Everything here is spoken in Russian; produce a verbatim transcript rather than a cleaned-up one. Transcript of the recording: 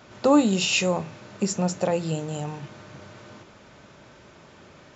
то еще и с настроением.